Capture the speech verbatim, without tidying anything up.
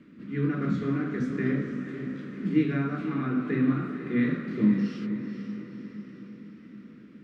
I una persona que esté lligada amb el tema que doncs,